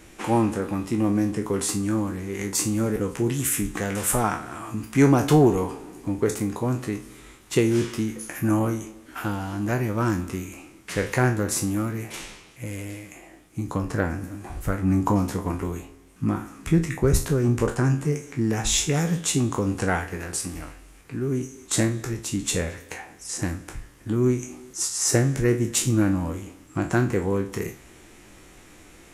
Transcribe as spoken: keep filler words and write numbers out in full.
incontra continuamente col Signore e il Signore lo purifica, lo fa più maturo con questi incontri, ci aiuti noi a andare avanti cercando il Signore e incontrandolo, fare un incontro con Lui. Ma più di questo è importante lasciarci incontrare dal Signore. Lui sempre ci cerca, sempre. Lui sempre è vicino a noi, ma tante volte